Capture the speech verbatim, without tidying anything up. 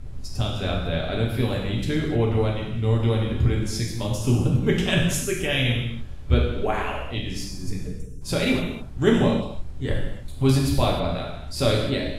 It turns out that I don't feel I need to, or do I need, nor do I need to put in six months to learn the mechanics of the game. But wow, it is, it is intense. So anyway, RimWorld yeah. was inspired by that. So yeah,